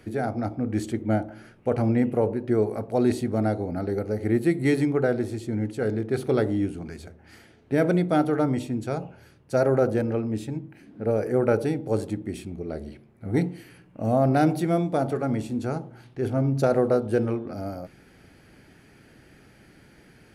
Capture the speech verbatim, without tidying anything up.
चाहिँ आफ्नो आफ्नो डिस्ट्रिक्टमा पठाउने प्रवि त्यो पोलिसी बनाएको हुनाले गर्दाखेरि चाहिँ गेजिङको डायलिसिस युनिट चाहिँ अहिले त्यसको लागि युज हुँदैछ। त्यहाँ पनि पाँचवटा मेसिन छ, चारवटा जेनरल मेसिन र एउटा चाहिँ पोजिटिभ पेसेन्टको लागि हो कि। नाम्चीमा पनि पाँचवटा मेसिन छ, त्यसमा पनि चारवटा जेनरल